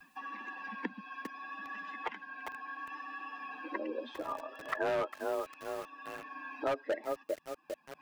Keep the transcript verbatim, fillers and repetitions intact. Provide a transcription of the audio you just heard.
Okay, okay, okay.